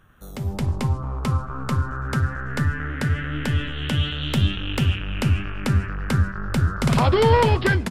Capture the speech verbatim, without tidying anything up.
波動拳